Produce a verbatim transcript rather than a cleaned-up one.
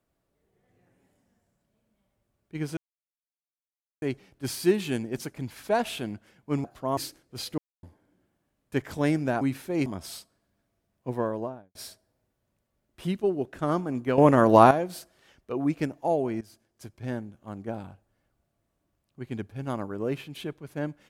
Because it's a decision, it's a confession when we promise the storm to claim that we face over our lives. People will come and go in our lives, but we can always depend on God. We can depend on a relationship with Him.